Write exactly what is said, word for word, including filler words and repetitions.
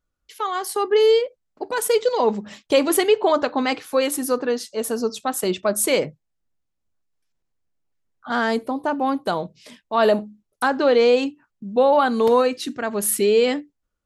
falar sobre o passeio de novo. Que aí você me conta como é que foi esses outras, esses outros passeios, pode ser? Ah, então tá bom então. Olha, adorei. Boa noite para você.